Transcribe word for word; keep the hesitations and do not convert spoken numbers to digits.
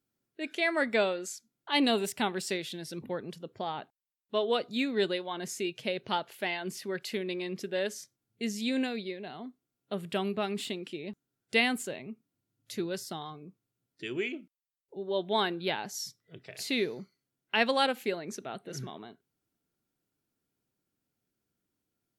The camera goes, I know this conversation is important to the plot, but what you really want to see, K-pop fans who are tuning into this, is Yuno Yuno of Dongbang Shinki dancing to a song. Do we? Well, one, yes. Okay. Two, I have a lot of feelings about this moment.